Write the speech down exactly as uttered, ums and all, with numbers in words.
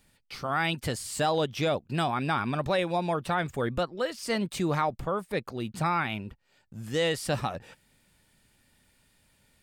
trying to sell a joke. No, I'm not. I'm going to play it one more time for you. But listen to how perfectly timed this... Uh,